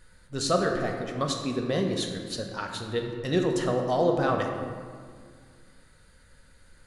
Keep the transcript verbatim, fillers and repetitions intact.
This other package must be the manuscript, said Oxenden, and it'll tell all about it.